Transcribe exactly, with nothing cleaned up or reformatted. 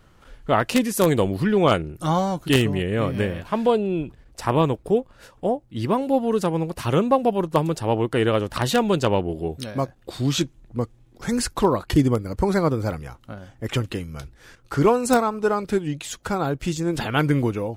그 아케이드성이 너무 훌륭한 아, 게임이에요. 네. 네. 한번 잡아놓고 어? 이 방법으로 잡아놓고 다른 방법으로도 한번 잡아볼까 이래가지고 다시 한번 잡아보고 네. 막 구식 막 횡스크롤 아케이드만 내가 평생 하던 사람이야. 네. 액션 게임만. 그런 사람들한테도 익숙한 알피지는 잘 만든 거죠.